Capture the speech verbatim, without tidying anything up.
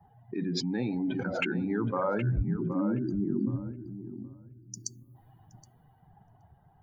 It is named after nearby, nearby, nearby.